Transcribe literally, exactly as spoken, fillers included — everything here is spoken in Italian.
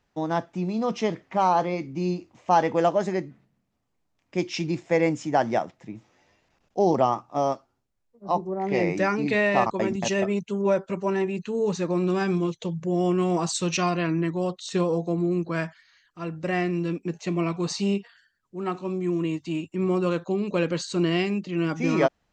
un attimino cercare di fare quella cosa che, che ci differenzi dagli altri. Ora, eh, Sicuramente, ok, il anche come timer. dicevi tu e proponevi tu, secondo me è molto buono associare al negozio o comunque al brand, mettiamola così, una community, in modo che comunque le persone entrino e abbiano Sì, una